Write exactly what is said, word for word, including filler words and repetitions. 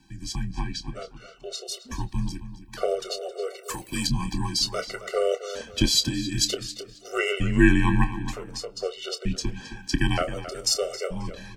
be the same pace. And all sorts of problems. The car just not working properly. It's not at the right spec of car. Just it's just really, really unraveled. Sometimes you just need to to get out and, and start again.